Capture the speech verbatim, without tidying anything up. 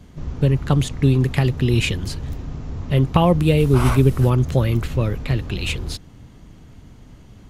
when it comes to doing the calculations. And Power B I, we will give it one point for calculations.